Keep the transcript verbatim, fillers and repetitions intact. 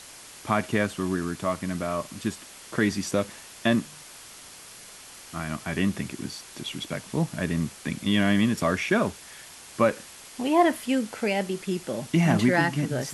podcast where we were talking about just crazy stuff, and I don't, I didn't think it was disrespectful. I didn't think, you know what I mean? It's our show, but we had a few crabby people yeah, interact with us.